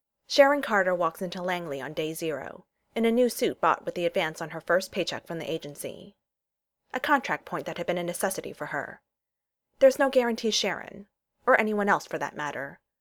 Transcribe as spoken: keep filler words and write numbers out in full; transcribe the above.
Sharon Carter walks into Langley on day zero, in a new suit bought with the advance on her first paycheck from the agency. A contract point that had been a necessity for her. There's no guarantee Sharon, or anyone else for that matter,